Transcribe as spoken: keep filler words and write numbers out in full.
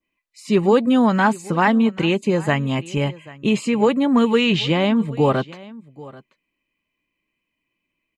Сегодня у нас с вами третье занятие, и сегодня мы выезжаем в город.